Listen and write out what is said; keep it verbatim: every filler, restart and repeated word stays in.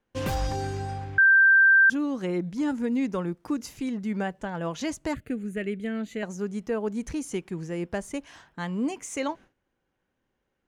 Bonjour et bienvenue dans le coup de fil du matin. Alors j'espère que vous allez bien, chers auditeurs, auditrices, et que vous avez passé un excellent